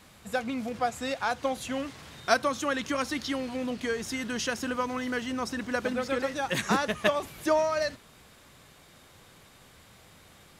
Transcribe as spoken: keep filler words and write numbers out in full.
Les Zerglings vont passer, attention. Attention, et les cuirassés qui ont, vont donc euh, essayer de chasser le Verdon, on l'imagine. Non, ce n'est plus la peine. Attention, les... attention les...